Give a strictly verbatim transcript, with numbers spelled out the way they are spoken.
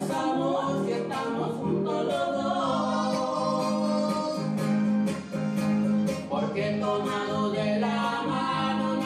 Estamos y estamos juntos los dos, porque tomado de la